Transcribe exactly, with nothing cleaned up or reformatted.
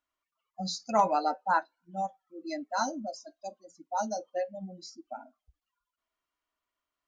Es troba a la part nord-oriental del sector principal del terme municipal.